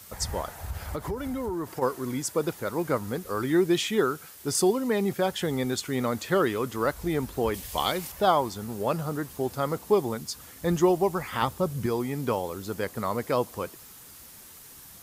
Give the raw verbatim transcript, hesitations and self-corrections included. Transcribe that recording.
hotspot. According to a report released by the federal government earlier this year, the solar manufacturing industry in Ontario directly employed five thousand one hundred full-time equivalents and drove over half a billion dollars of economic output.